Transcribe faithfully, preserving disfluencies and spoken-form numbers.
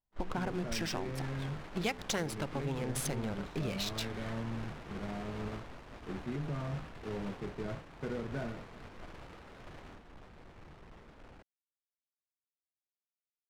Pokarmy przyrządzać. Jak często powinien senior jeść?